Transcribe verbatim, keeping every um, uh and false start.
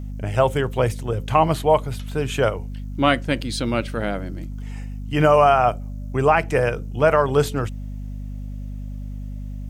and a healthier place to live. Thomas, welcome to the show. Mike, thank you so much for having me. You know, uh, we like to let our listeners